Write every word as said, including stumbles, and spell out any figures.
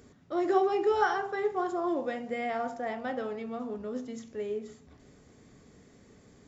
oh my god oh my god I finally found someone who went there I was like am I the only one who knows this place